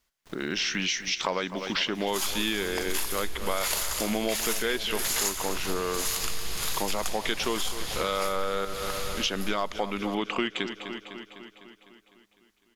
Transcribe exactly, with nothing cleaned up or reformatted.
Je, suis, je, je travaille beaucoup chez moi aussi et c'est vrai que bah, mon moment préféré, surtout quand je quand j'apprends quelque chose, euh, j'aime bien apprendre de nouveaux trucs. Et...